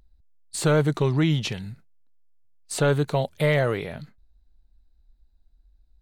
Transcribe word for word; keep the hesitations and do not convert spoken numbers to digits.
cervical region, cervical area.